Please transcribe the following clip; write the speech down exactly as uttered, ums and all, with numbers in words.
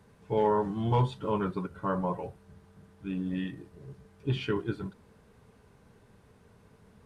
For most owners of the car model, the issue isn't